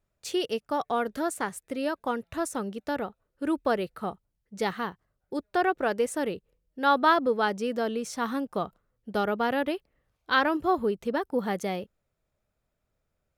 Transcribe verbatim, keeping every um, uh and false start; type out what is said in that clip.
ଛି ଏକ ଅର୍ଦ୍ଧଶାସ୍ତ୍ରୀୟ କଣ୍ଠସଙ୍ଗୀତର ରୂପରେଖ, ଯାହା ଉତ୍ତରପ୍ରଦେଶରେ ନବାବ ୱାଜିଦ୍ ଅଲି ଶାହଙ୍କ ଦରବାରରେ ଆରମ୍ଭ ହୋଇଥିବା କୁହାଯାଏ ।